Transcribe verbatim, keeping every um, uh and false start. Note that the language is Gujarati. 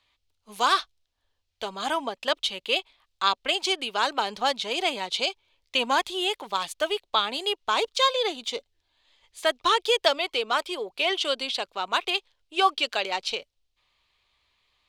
વાહ! તમારો મતલબ છે કે આપણે જે દિવાલ બાંધવા જઈ રહ્યા છીએ તેમાંથી એક વાસ્તવિક પાણીની પાઇપ ચાલી રહી છે? સદ્ભાગ્યે, તમે તેમાંથી ઉકેલ શોધી શકવા માટે યોગ્ય કડિયા છે.